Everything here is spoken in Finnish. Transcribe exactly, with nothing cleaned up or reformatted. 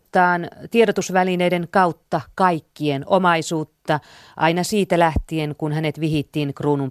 tiedotusvälineiden kautta kaikkien omaisuutta, aina siitä lähtien, kun hänet vihittiin kruunun